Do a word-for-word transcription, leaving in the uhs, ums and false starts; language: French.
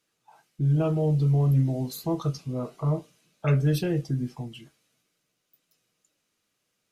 L'amendement numéro cent quatre-vingt-un a déjà été défendu.